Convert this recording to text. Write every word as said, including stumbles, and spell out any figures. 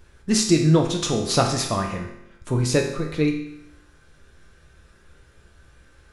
This did not at all satisfy him, for he said quickly,